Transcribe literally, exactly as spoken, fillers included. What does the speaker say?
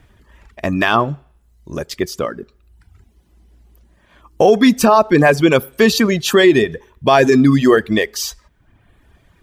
And now, let's get started. Obi Toppin has been officially traded by the New York Knicks.